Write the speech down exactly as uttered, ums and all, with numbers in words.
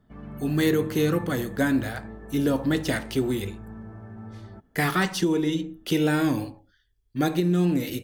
omedo kero pa Uganda i lok me cat ki wil. Kaka choli ki lao ma ginong'e i